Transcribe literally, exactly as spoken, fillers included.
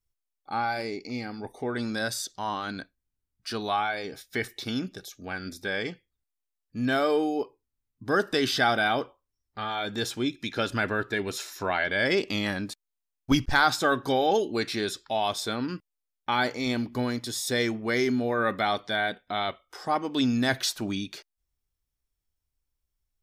I am recording this on July fifteenth. It's Wednesday. No birthday shout out uh, this week because my birthday was Friday and we passed our goal, which is awesome. I am going to say way more about that uh, probably next week.